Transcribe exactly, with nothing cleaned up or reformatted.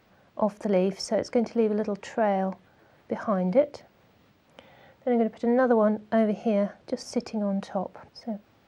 off the leaf, so it's going to leave a little trail behind it. Then I'm going to put another one over here, just sitting on top. So